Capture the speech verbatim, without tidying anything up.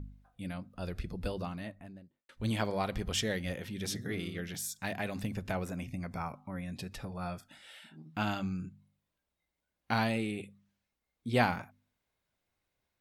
you know, other people build on it. And then when you have a lot of people sharing it, if you disagree, you're just, I, I don't think that that was anything about Oriented to Love. Um, I, yeah,